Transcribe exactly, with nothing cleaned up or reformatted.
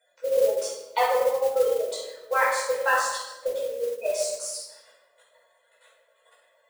Brilliant, ever more brilliant, wax the fast thickening mists.